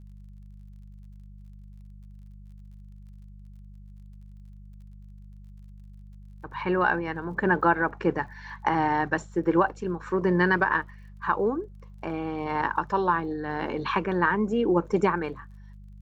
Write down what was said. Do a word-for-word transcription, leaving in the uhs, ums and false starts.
طب حلو أوي، أنا ممكن أجرّب كده. آآ بس دلوقتي المفروض إن أنا بقى هاقوم آآ أطلّع ال الحاجة اللي عندي وابتدي أعملها.